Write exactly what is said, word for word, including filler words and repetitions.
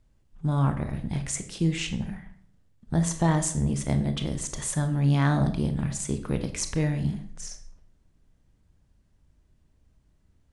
martyr and executioner. Let's fasten these images to some reality in our secret experience.